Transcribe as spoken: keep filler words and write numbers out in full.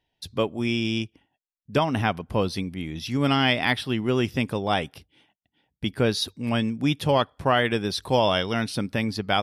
but we don't have opposing views. You and I actually really think alike, because when we talked prior to this call, I learned some things about